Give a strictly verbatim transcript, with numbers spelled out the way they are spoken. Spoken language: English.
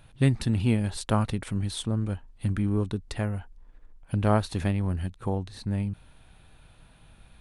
Linton here started from his slumber in bewildered terror, and asked if anyone had called his name.